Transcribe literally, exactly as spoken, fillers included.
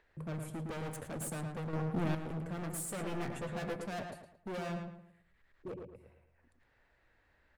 quite a few birds close up, and you know, in kind of semi-natural habitat. Yeah. yeah.